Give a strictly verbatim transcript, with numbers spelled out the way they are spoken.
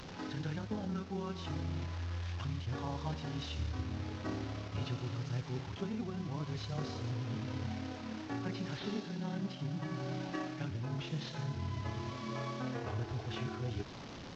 真的要忘了过去，让明天好好继续，你就不要再苦苦追问我的消息。爱情它是个难题，让人无限神秘，我们或许可以